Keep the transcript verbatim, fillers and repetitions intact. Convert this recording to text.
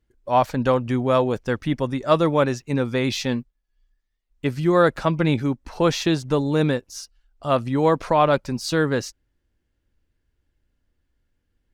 often don't do well with their people. The other one is innovation. If you're a company who pushes the limits of your product and service,